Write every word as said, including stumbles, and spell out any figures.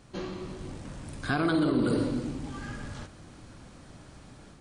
കാരണങ്ങളുണ്ട്.